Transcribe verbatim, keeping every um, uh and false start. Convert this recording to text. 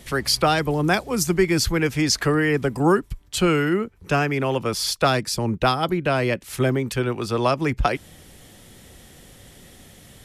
Electric Stable, and that was the biggest win of his career, the Group two Damien Oliver Stakes on Derby Day at Flemington. It was a lovely pace.